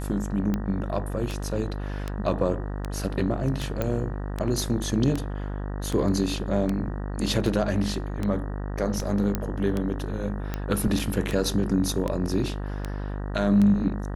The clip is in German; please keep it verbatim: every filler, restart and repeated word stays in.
fünf Minuten Abweichzeit, aber es hat immer eigentlich äh, alles funktioniert. So an sich, ähm, ich hatte da eigentlich immer ganz andere Probleme mit äh, öffentlichen Verkehrsmitteln so an sich. Ähm,